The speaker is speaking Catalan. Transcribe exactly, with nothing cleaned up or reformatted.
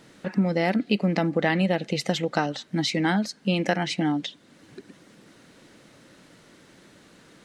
Art modern i contemporani d'artistes locals, nacionals i internacionals.